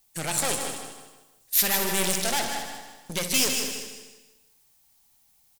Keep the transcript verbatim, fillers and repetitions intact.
Rajoy, fraude electoral, decir